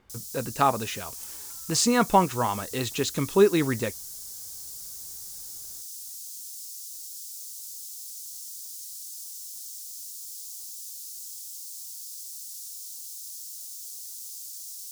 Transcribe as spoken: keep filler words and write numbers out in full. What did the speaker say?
at the top of the show. The C M Punk drama is just completely ridiculous.